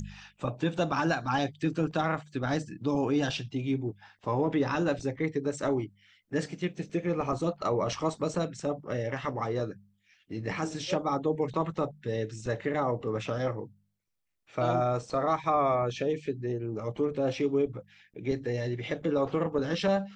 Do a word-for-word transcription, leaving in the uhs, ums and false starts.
فبتفضل معلق معاك، بتفضل تعرف تبقى عايز نوعه ايه عشان تجيبه. فهو بيعلق في ذاكرة الناس قوي. ناس كتير بتفتكر لحظات او اشخاص مثلا بسبب آه، ريحة معينة، لان حاسس الشم عندهم مرتبطة ب- بالذاكرة او بمشاعرهم. اه. فالصراحة شايف إن العطور ده شيء مهم جدا، يعني بيحب العطور المنعشة